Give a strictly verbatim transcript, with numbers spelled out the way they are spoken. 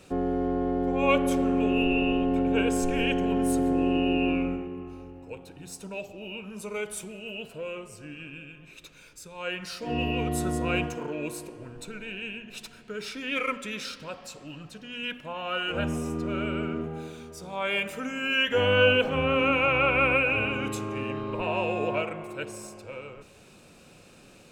Gottlob, es geht uns wohl. Gott ist noch unsere Zuversicht. Sein Schutz, sein Trost und Licht beschirmt die Stadt und die Paläste. Sein Flügel hält die Mauern feste.